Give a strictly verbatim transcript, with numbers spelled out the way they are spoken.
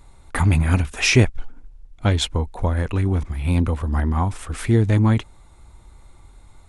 "Coming out of the ship." I spoke quietly with my hand over my mouth for fear they might